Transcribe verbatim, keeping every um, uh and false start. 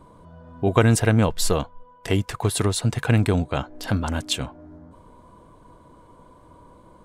오가는 사람이 없어 데이트 코스로 선택하는 경우가 참 많았죠.